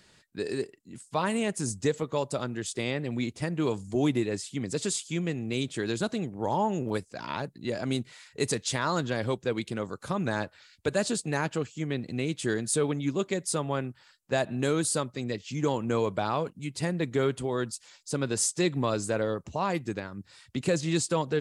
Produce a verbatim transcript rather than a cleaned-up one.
The, the, finance is difficult to understand, and we tend to avoid it as humans. That's just human nature. There's nothing wrong with that. Yeah, I mean, it's a challenge, and I hope that we can overcome that, but that's just natural human nature. And so when you look at someone that knows something that you don't know about, you tend to go towards some of the stigmas that are applied to them, because you just don't,